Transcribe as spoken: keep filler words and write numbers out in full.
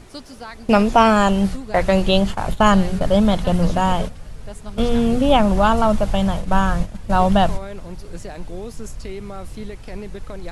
น้ำตาลกับกางเกงขาสั้นจะได้แมทกับหนูได้อืมพี่อยากรู้ว่าเราจะไปไหนบ้างเราแบบ